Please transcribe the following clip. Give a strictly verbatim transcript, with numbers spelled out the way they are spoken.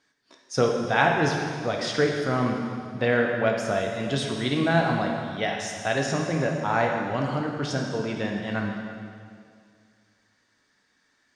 So that is like straight from their website, and just reading that, I'm like, "Yes, that is something that I one hundred percent believe in," and I'm